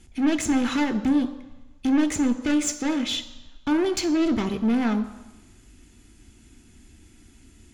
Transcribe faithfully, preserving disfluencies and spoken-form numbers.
It makes my heart beat. It makes my face flush, only to read about it now.